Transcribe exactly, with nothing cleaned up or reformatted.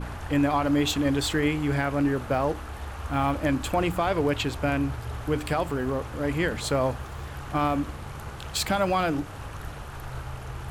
in the automation industry you have under your belt, um, and twenty-five of which has been with Calvary right here. So um, just kind of want to